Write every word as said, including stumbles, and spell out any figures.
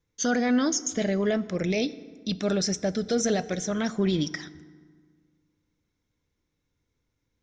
Los órganos se regulan por ley y por los estatutos de la persona jurídica.